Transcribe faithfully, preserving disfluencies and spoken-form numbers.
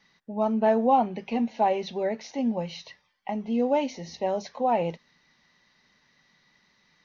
One by one the campfires were extinguished, and the oasis fell as quiet